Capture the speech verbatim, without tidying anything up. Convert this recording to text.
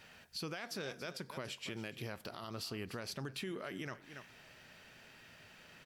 So that's a that's a question that you have to honestly address. Number two, uh, you know,